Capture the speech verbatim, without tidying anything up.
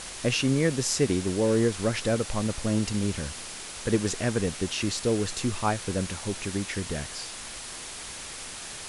As she neared the city, the warriors rushed out upon the plain to meet her, but it was evident that she still was too high for them to hope to reach her decks.